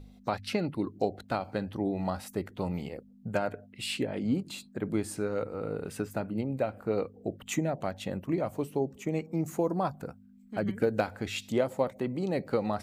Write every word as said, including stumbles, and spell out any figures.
pacientul opta pentru mastectomie, dar și aici trebuie să, să stabilim dacă opțiunea pacientului a fost o opțiune informată. Adică dacă știa foarte bine că